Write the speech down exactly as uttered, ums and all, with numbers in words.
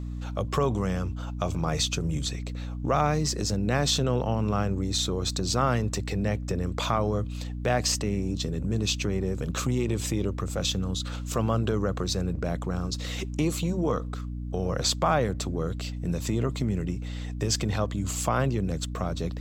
a program of Maestra Music. Rise is a national online resource designed to connect and empower backstage and administrative and creative theater professionals from underrepresented backgrounds. If you work or aspire to work in the theater community, this can help you find your next project